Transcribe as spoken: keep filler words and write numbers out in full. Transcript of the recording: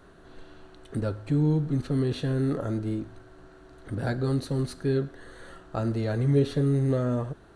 the cube information and the background sound script and the animation uh,